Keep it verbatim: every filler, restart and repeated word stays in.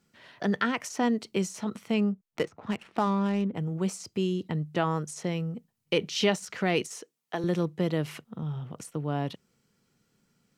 An accent is something that's quite fine and wispy and dancing. It just creates a little bit of, oh, what's the word?